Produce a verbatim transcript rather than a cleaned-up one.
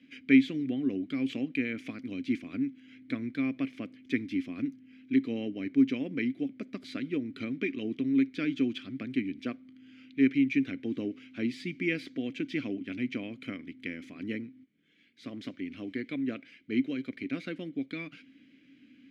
被送往勞教所嘅法外之犯更加不乏政治犯。呢個違背咗美國不得使用強迫勞動力製造產品嘅原則。呢一篇專題報導喺 C B S 播出之後，引起咗強烈嘅反應。三十年後嘅今日，美國以及其他西方國家